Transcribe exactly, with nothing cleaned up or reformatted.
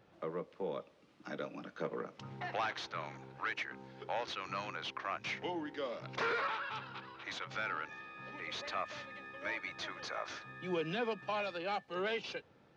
A report. I don't want to cover up. Blackstone, Richard, also known as Crunch. Beauregard. He's a veteran. He's tough. Maybe too tough. You were never part of the operation.